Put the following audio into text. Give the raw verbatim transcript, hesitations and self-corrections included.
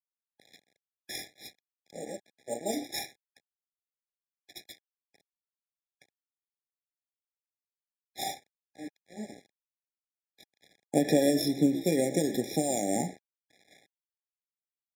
Okay, as you can see, I've got a defier.